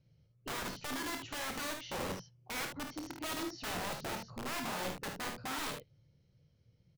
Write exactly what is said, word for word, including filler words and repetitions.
In distributed transactions, all participating servers must coordinate with their client.